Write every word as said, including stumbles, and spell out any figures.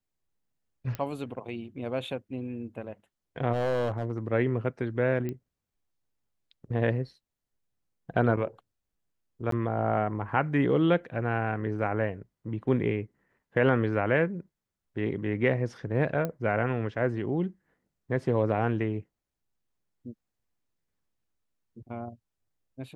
حافظ ابراهيم يا باشا، اتنين تلاتة. اه حافظ ابراهيم، ما خدتش بالي. ماشي. انا بقى، دورك. لما ما حد يقول لك انا مش زعلان بيكون ايه؟ فعلا مش زعلان؟ بي- بيجهز خناقة، زعلان ومش عايز يقول، ناسي هو زعلان ليه. آه، ماشي.